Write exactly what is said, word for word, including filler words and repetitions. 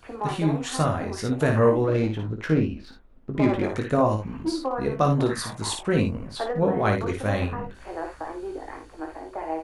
The huge size and venerable age of the trees, the beauty of the gardens, the abundance of the springs were widely famed.